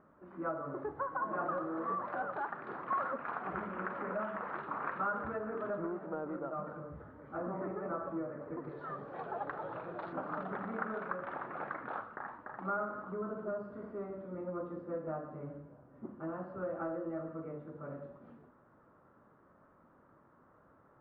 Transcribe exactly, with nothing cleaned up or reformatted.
Jadą. Jadą. Jsme vidět. Ale můžeme na přírodek, Mom, you were the first to say to me what you said that day, and I swear I will never forget you for it.